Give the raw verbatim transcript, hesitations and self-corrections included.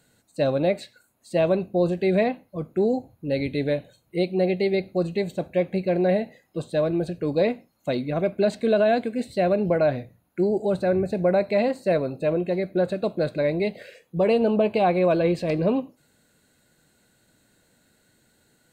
Seven x, seven positive है और to negative है, एक नेगेटिव एक पॉजिटिव सब्ट्रैक्ट ही करना है, तो सेवन में से टू गए फाइव। यहाँ पे प्लस क्यों लगाया, क्योंकि सेवन बड़ा है, टू और सेवन में से बड़ा क्या है सेवन, सेवन के आगे प्लस है तो प्लस लगाएंगे, बड़े नंबर के आगे वाला ही साइन हम